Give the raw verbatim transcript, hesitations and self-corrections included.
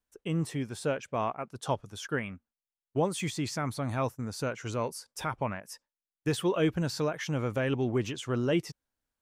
into the search bar at the top of the screen. Once you see Samsung Health in the search results, tap on it. This will open a selection of available widgets related